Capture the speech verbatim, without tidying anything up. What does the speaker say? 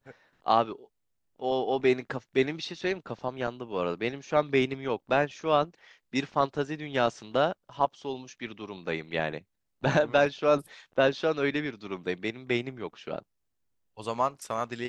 Abi o o benim kaf benim bir şey söyleyeyim mi? Kafam yandı bu arada. Benim şu an beynim yok. Ben şu an bir fantazi dünyasında hapsolmuş bir durumdayım yani. Değil Ben mi? ben şu an ben şu an öyle bir durumdayım. Benim beynim yok şu an. O zaman sana dile